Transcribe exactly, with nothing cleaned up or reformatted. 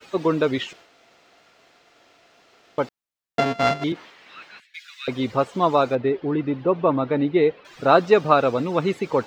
ರೂಪುಗೊಂಡ ವಿಶ್ವ ಭಸ್ಮವಾಗದೆ ಉಳಿದಿದ್ದೊಬ್ಬ ಮಗನಿಗೆ ರಾಜ್ಯಭಾರವನ್ನು ವಹಿಸಿಕೊಟ್ಟ.